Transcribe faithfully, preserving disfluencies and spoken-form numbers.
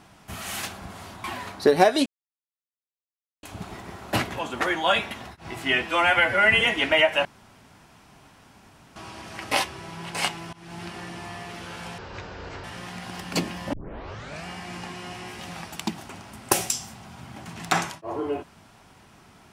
Is it heavy? Oh, it's very light. If you don't have a hernia, you may have to. Government.